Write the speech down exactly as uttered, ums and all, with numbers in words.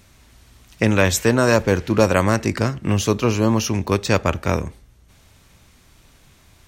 En la escena de apertura dramática, nosotros vemos un coche aparcado.